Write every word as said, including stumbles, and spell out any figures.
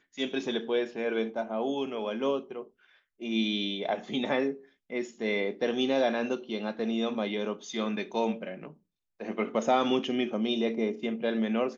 Siempre se le puede ceder ventaja a uno o al otro y al final este, termina ganando quien ha tenido mayor opción de compra, ¿no? Entonces, pues pasaba mucho en mi familia que siempre al menor